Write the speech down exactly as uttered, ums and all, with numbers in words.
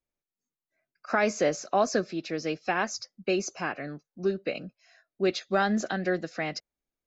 Crisis also features a fast bass pattern looping, which runs under the frantic.